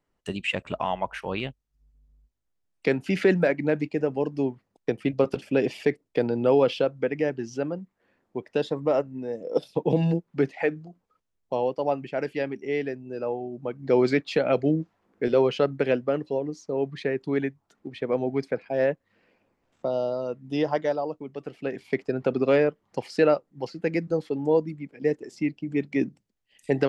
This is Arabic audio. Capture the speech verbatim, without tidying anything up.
دي بشكل اعمق شويه. كان في فيلم اجنبي كده برضو، كان فيه الباترفلاي افكت، كان ان هو شاب رجع بالزمن واكتشف بقى ان امه بتحبه، فهو طبعا مش عارف يعمل ايه، لان لو ما اتجوزتش ابوه اللي هو شاب غلبان خالص هو مش هيتولد ومش هيبقى موجود في الحياة. فدي حاجة لها علاقة بالباترفلاي افكت، ان انت بتغير تفصيلة بسيطة جدا في الماضي بيبقى ليها تأثير كبير جدا. انت